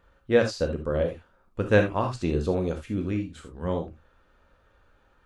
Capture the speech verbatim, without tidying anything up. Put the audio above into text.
"Yes," said Debray, "but then Ostia is only a few leagues from Rome."